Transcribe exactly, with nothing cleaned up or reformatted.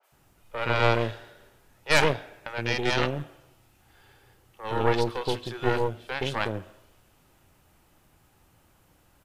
But, uh, yeah, another day down. A little ways closer to the finish line.